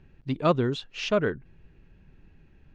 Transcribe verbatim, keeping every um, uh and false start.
The others shuddered.